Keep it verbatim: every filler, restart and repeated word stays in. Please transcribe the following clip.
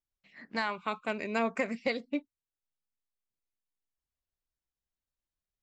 نعم حقا إنه كذلك.